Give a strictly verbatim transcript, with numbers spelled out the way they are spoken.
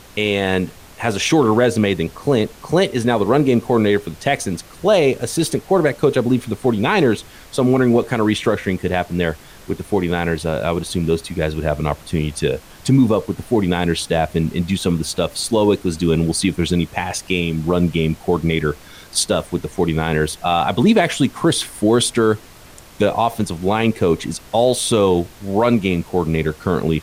and has a shorter resume than Clint. Clint is now the run game coordinator for the Texans. Clay, assistant quarterback coach, I believe, for the 49ers. So I'm wondering what kind of restructuring could happen there with the 49ers. Uh, I would assume those two guys would have an opportunity to to move up with the 49ers staff and, and do some of the stuff Slowick was doing. We'll see if there's any pass game, run game coordinator stuff with the 49ers. Uh, I believe actually Chris Forrester, the offensive line coach, is also run game coordinator currently